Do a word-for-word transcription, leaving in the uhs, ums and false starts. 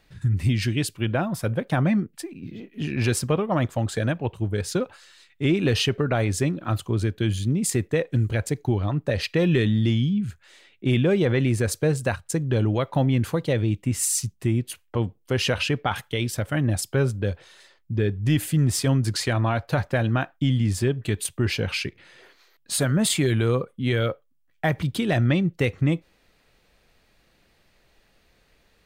des jurisprudences, ça devait quand même, je ne sais pas trop comment ils fonctionnaient pour trouver ça. Et le shepherdizing, en tout cas aux États-Unis, c'était une pratique courante. Tu achetais le livre et là, il y avait les espèces d'articles de loi, combien de fois qui avaient été cités. Tu peux chercher par case. Ça fait une espèce de, de définition de dictionnaire totalement illisible que tu peux chercher. Ce monsieur-là, il a appliqué la même technique